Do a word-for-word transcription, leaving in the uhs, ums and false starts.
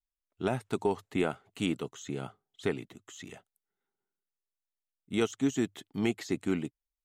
Lähtökohtia, kiitoksia, selityksiä. Jos kysyt, miksi kylli